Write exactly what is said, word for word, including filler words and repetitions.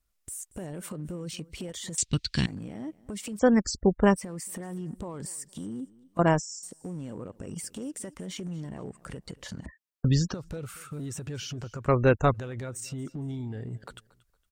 Z P R F odbyło się pierwsze spotkanie poświęcone współpracy Australii i Polski oraz Unii Europejskiej w zakresie minerałów krytycznych. Wizyta w P R F jest pierwszym tak naprawdę etapem delegacji unijnej,